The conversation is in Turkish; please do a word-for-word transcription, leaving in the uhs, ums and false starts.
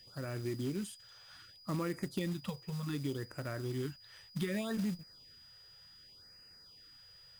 karar veriyoruz. Amerika kendi toplumuna göre karar veriyor. Genel bir